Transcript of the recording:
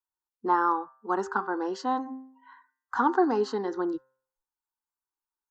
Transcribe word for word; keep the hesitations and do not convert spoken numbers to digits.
Now, what is confirmation? Confirmation is when you